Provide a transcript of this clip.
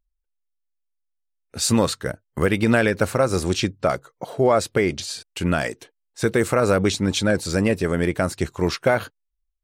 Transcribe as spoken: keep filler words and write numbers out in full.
Сноска. В оригинале эта фраза звучит так: «Who has pages tonight?» С этой фразы обычно начинаются занятия в американских кружках,